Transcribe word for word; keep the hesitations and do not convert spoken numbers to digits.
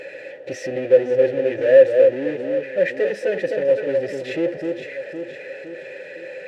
que se liga ali no mesmo universo ali. Eu acho interessante assim, umas coisas desse tipo.